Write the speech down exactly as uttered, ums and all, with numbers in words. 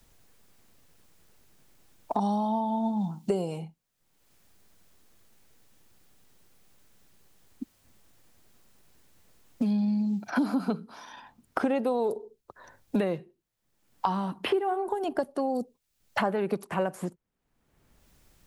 아 네. 음. 그래도 네. 아 필요한 거니까 또 다들 이렇게 달라붙